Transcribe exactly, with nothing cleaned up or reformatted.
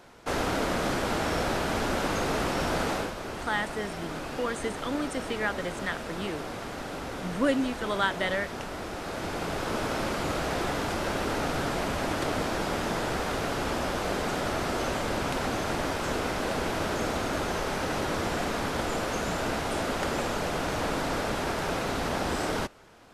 classes and courses only to figure out that it's not for you. Wouldn't you feel a lot better?